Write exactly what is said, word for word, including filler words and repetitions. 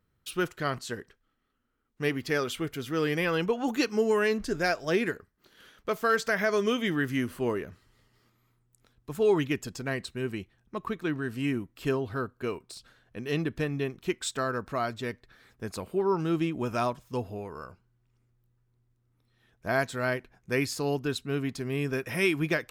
Swift concert. Maybe Taylor Swift was really an alien, but we'll get more into that later. But first, I have a movie review for you. Before we get to tonight's movie, I'm going to quickly review Kill Her Goats, an independent Kickstarter project that's a horror movie without the horror. That's right, they sold this movie to me that, hey, we got